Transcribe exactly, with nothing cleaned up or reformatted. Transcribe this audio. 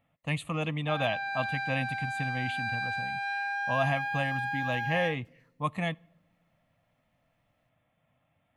Thanks for letting me know that. I'll take that into consideration type of thing. Or I have players be like, hey, what can I